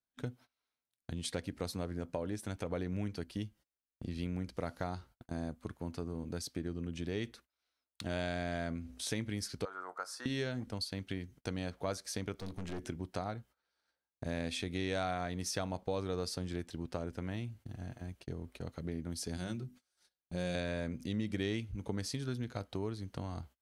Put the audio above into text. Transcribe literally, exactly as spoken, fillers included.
A gente tá aqui próximo da Avenida Paulista, né? Trabalhei muito aqui e vim muito para cá é, por conta do, desse período no direito. É, sempre em escritório de advocacia, então sempre, também é quase que sempre atuando com direito tributário. É, cheguei a iniciar uma pós-graduação em direito tributário também, é, que, eu, que eu acabei não encerrando. É, e migrei no comecinho de dois mil e quatorze, então há